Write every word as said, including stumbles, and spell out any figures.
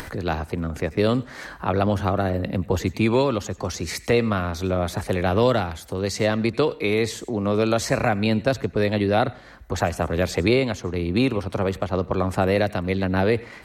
que es la financiación. Hablamos ahora en, en positivo, los ecosistemas, las aceleradoras, todo ese ámbito es una de las herramientas que pueden ayudar pues a desarrollarse bien, a sobrevivir. Vosotros habéis pasado por Lanzadera, también la nave